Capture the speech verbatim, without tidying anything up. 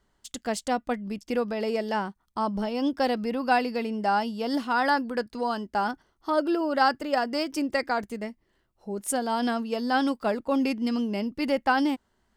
ಅಷ್ಟ್ ಕಷ್ಟಪಟ್ ಬಿತ್ತಿರೋ ಬೆಳೆಯೆಲ್ಲ ಆ ಭಯಂಕರ ಬಿರುಗಾಳಿಗಳಿಂದ ಎಲ್ಲ್ ಹಾಳಾಗ್ಬಿಡತ್ವೋ ಅಂತ ಹಗ್ಲೂ ರಾತ್ರಿ ಅದೇ ಚಿಂತೆ ಕಾಡ್ತಿದೆ. ಹೋದ್ಸಲ ನಾವ್ ಎಲ್ಲನೂ ಕಳ್ಕೊಂಡಿದ್ದು ನಿಮ್ಗ್ ನೆನ್ಪಿದೆ ತಾನೇ?